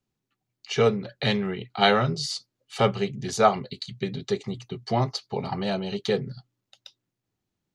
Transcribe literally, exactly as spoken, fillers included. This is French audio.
John Henry Irons fabrique des armes équipées de techniques de pointe pour l'armée américaine.